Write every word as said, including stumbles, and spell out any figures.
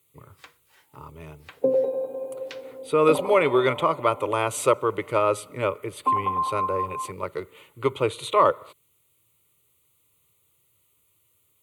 Amen. So this morning we're going to talk about the Last Supper because, you know, it's Communion Sunday and it seemed like a good place to start.